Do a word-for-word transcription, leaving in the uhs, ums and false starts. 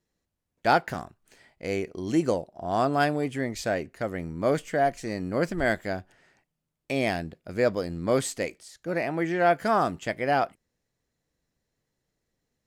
dot com, a legal online wagering site covering most tracks in North America and available in most states. Go to M wager dot com, check it out.